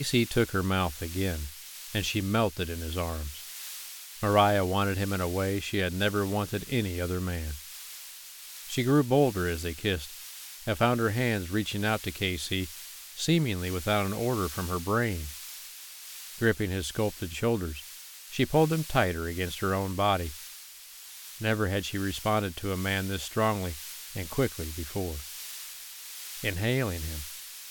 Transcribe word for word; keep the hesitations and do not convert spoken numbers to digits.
He took her mouth again, and she melted in his arms. Mariah wanted him in a way she had never wanted any other man. She grew bolder as they kissed, and found her hands reaching out to Casey, seemingly without an order from her brain. Gripping his sculpted shoulders, she pulled him tighter against her own body. Never had she responded to a man this strongly and quickly before. Inhaling him,